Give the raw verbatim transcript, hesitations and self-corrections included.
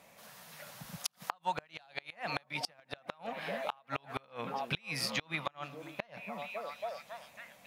अब वो घड़ी आ गई है, मैं पीछे हट जाता हूँ। आप लोग प्लीज जो भी वन ऑन